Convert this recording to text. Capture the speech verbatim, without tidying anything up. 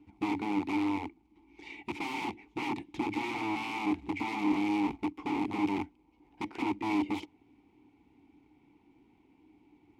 we're going down. If I went to the drowning man, the drowning man would pull me under. I couldn't be his